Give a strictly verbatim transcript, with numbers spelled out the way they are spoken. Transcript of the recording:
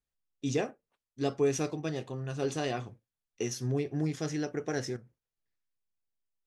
y ya, la puedes acompañar con una salsa de ajo. Es muy, muy fácil la preparación.